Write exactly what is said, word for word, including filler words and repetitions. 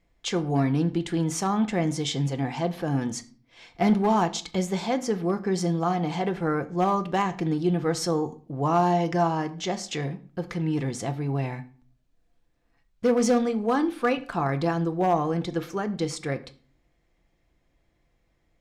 Ch warning between song transitions in her headphones, and watched as the heads of workers in line ahead of her lolled back in the universal "Why God" gesture of commuters everywhere. There was only one freight car down the wall into the flood district.